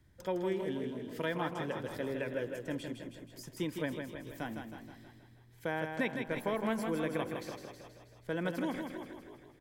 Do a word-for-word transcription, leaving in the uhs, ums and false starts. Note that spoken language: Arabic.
تقوي الفريمات اللعبة، تخلي اللعبة تمشي ستين فريم بالثانية، فتنقي performance ولا graphics. فلما تروح